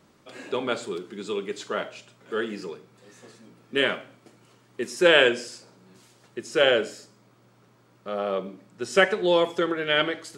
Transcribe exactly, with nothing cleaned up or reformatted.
Don't mess with it because it'll get scratched very easily. Now, it says, it says, um, the second law of thermodynamics,